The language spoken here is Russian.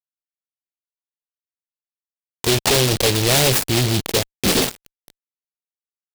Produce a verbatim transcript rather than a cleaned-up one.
Прикольно, как заяц, видите.